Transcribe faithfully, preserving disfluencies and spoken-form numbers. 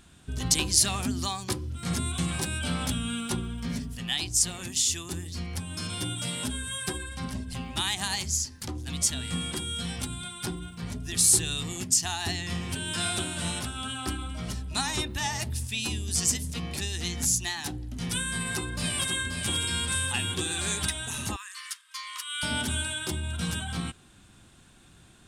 The days are long, the nights are short. In my eyes, let me tell you, they're so tired. My back feels as if it could snap. I work